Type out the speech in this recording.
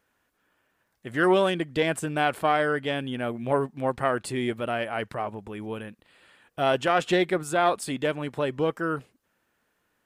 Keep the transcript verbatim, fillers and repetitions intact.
If you're willing to dance in that fire again, you know, more more power to you, but I, I probably wouldn't. Uh, Josh Jacobs is out, so you definitely play Booker.